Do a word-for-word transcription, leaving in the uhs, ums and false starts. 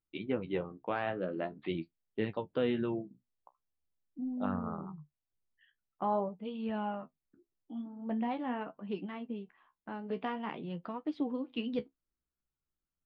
chuyển dần dần qua là làm việc trên công ty luôn. Ờ, Ừm. Ồ thì ờ, ừm, mình thấy là hiện nay thì ờ, người ta lại có cái xu hướng chuyển dịch